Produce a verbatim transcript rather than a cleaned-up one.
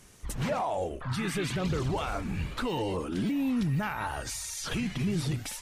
Yo, this is number one, Colinas Hit Musics